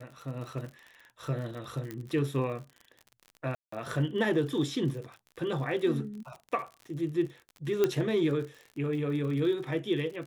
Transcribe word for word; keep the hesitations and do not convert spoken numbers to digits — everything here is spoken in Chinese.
很很很很，就是说，呃，很耐得住性子吧。彭德怀就是啊，大这这这，比如说前面有有有有有一排地雷，要